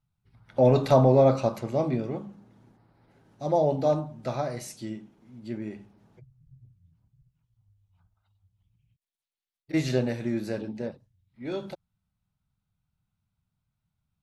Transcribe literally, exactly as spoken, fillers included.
Onu tam olarak hatırlamıyorum. Ama ondan daha eski gibi. Dicle Nehri üzerinde. Yo,